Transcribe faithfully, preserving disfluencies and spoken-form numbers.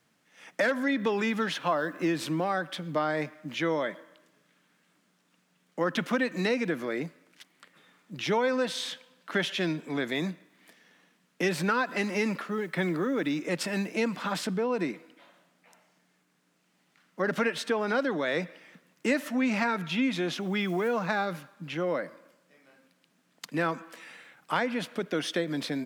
Every believer's heart is marked by joy. Or to put it negatively, joyless Christian living is not an incongruity, it's an impossibility. Or to put it still another way, if we have Jesus, we will have joy. Amen. Now, I just put those statements in